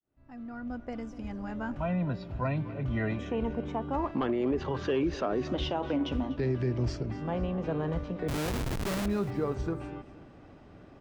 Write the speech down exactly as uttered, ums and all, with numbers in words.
I'm Norma Perez Villanueva. My name is Frank Aguirre. Shana Pacheco. My name is Jose Isais. Michelle Benjamin. Dave Adelson. My name is Elena Tinker. Samuel Joseph.